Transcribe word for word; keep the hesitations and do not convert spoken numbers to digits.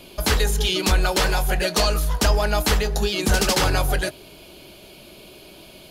For the scheme and the one for the golf, the one for the queens and the one for the